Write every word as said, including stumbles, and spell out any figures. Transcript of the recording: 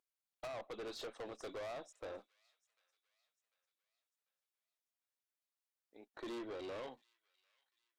Ah, o Poderoso Chefão você gosta? Incrível, não?